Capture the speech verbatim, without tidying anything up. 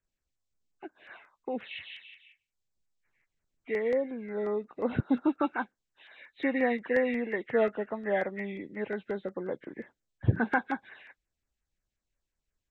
Uf, qué loco. Sería increíble. Creo que cambiar mi, mi respuesta por la tuya.